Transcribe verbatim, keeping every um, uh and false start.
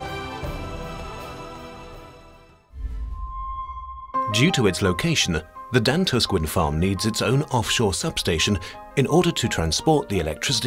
Due to its location, the Dantusk wind farm needs its own offshore substation in order to transport the electricity